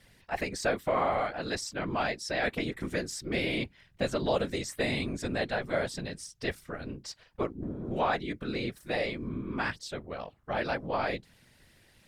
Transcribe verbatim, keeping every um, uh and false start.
I think so far a listener might say, okay, you convinced me, there's a lot of these things and they're diverse and it's different, but why do you believe they matter, Will, right? Like why,